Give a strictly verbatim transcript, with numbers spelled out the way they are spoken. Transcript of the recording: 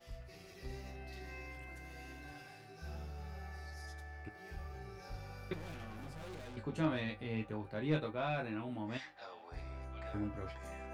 Escúchame, eh, ¿te gustaría tocar en algún momento? ¿Algún proyecto?